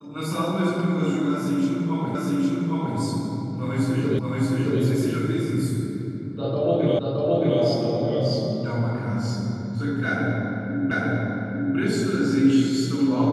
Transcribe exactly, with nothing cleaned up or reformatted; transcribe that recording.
Nessa aula nós vamos jogar sentindo talvez, sentindo talvez. Talvez seja, talvez seja, não sei se você já fez isso. Dá uma graça, dá uma graça, dá uma graça. Dá uma graça. Só que, cara, cara, o preço das eixos estão altos.